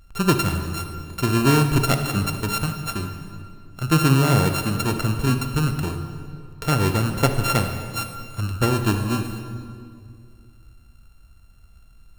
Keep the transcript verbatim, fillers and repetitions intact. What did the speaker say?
Pivotang to the real perfection of fantasy, and is enlarged into a complete pinnacle, carried on proper effects and bolded roof.